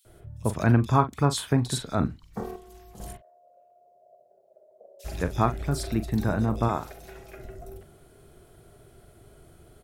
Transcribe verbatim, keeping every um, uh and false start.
Auf einem Parkplatz fängt es an. Der Parkplatz liegt hinter einer Bar.